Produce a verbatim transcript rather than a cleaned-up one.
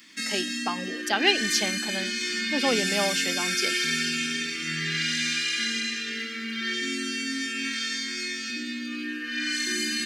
可以帮我这样，因为以前可能那时候也没有学长姐。